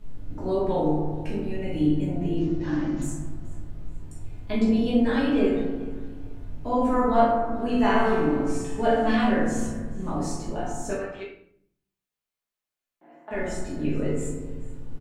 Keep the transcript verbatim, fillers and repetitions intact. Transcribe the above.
global community in these times, and to be united over what we value most, what matters most to us. So if it matters to you is